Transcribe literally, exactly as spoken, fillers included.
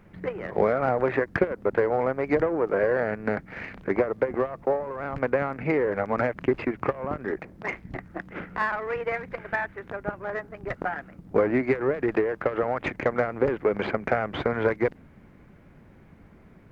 see it. Well, I wish I could, but they won't let me get over there, and uh, they got a big rock wall around me down here, and I'm going to have to get you to crawl under it. I'll read everything about you, so don't let anything get by me. Well, you get ready, dear, because I want you to come down and visit with me sometime as soon as I get